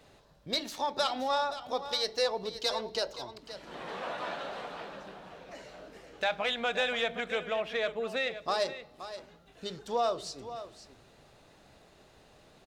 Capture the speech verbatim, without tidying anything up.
mille francs par mois, propriétaire au bout de quarante-quatre ans. T'as pris le modèle où il n'y a plus que le plancher à poser? Ouais. Puis le toit aussi.